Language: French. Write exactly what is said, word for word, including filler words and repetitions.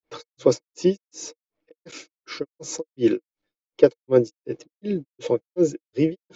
soixante-six F chemin Saint-Ville, quatre-vingt-dix-sept mille deux cent quinze Rivière